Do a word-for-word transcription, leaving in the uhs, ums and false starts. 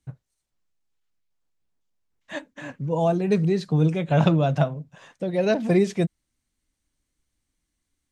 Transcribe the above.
वो already fridge खोल के खड़ा हुआ था वो, तो कहता है फ्रिज के।